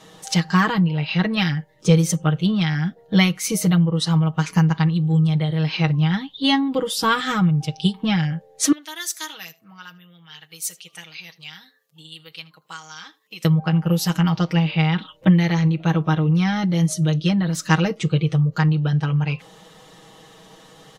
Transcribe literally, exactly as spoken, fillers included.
cakaran di lehernya. Jadi sepertinya Lexi sedang berusaha melepaskan tangan ibunya dari lehernya yang berusaha mencekiknya. Sementara Scarlett mengalami memar di sekitar lehernya. Di bagian kepala ditemukan kerusakan otot leher, pendarahan di paru-parunya, dan sebagian darah Scarlett juga ditemukan di bantal mereka.